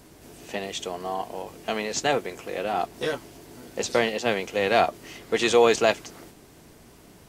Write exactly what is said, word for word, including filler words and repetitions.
finished or not, or I mean, it's never been cleared up. Yeah, it's very, it's never been cleared up, which has always left